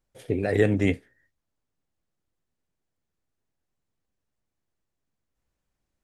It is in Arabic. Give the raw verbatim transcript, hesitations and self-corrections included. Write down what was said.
في الأيام دي.